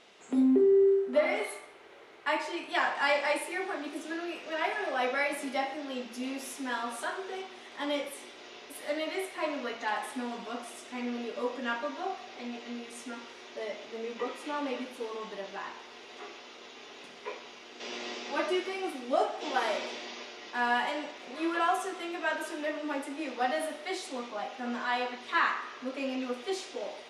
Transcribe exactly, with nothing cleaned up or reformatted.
There is, actually, yeah, I, I see your point, because when we when I go to libraries, you definitely do smell something, and it's and it is kind of like that smell of books. It's kind of when you open up a book and you, and you smell the, the new book smell, maybe it's a little bit of that. What do things look like? Uh, and you would also think about this from different points of view. What does a fish look like from the eye of a cat looking into a fishbowl?